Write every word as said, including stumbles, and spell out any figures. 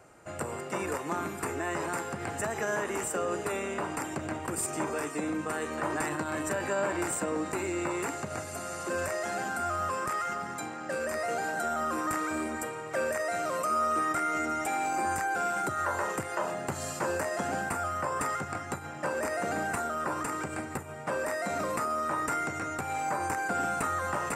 Roma này ha jagari saude kuski bai din bai này ha jagari saude